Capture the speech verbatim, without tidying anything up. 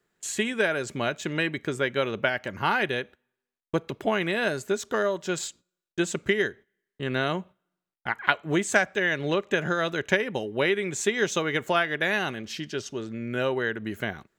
see that as much, and maybe because they go to the back and hide it. But the point is, this girl just disappeared, you know? I, I, we sat there and looked at her other table, waiting to see her so we could flag her down, and she just was nowhere to be found.